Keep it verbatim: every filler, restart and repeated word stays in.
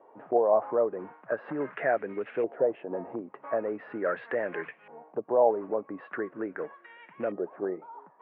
For off-roading, a sealed cabin with filtration and heat and A C are standard. The Brawley won't be street legal. Number three.